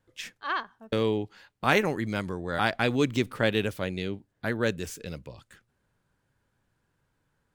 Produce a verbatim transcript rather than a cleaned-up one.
Ah. Okay. So I don't remember where. I, I would give credit if I knew. I read this in a book.